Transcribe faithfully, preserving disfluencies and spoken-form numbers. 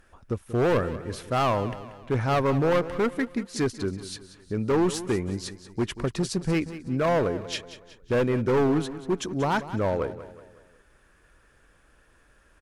The form is found to have a more perfect existence in those things which participate knowledge than in those which lack knowledge.